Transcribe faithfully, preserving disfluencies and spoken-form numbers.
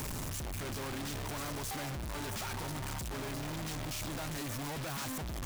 فداری میکنم واسه مهرهای فقام طول میمونی گوش میدن حیوونا به حرفا